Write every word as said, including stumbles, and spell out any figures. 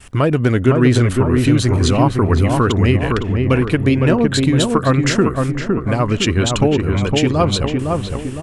might have been a good reason for refusing his offer when he first made it, but it could be no excuse for untruth now that she has told him that she loves him.